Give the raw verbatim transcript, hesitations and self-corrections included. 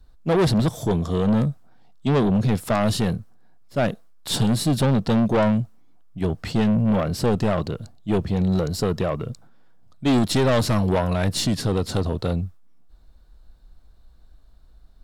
那为什么是混合呢？因为我们可以发现，在城市中的灯光有偏暖色调的，也有偏冷色调的。例如街道上往来汽车的车头灯，